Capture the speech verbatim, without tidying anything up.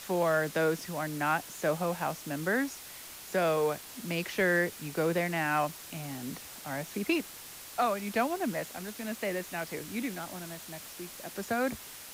for those who are not Soho House members. So make sure you go there now and R S V P. Oh, and you don't want to miss, I'm just going to say this now too, you do not want to miss next week's episode